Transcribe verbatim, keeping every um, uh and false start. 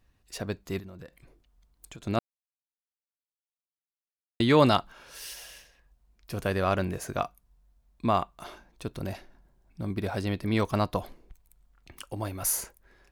喋っているので、ちょっとなような状態ではあるんですが、まあちょっとねのんびり始めてみようかなと思います。